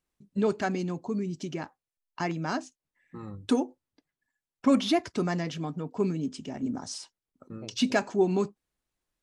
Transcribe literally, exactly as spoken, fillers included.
のためのコミュニティがあります、うん、と、プロジェクトマネジメントのコミュニティがあります。うん、資格を持っ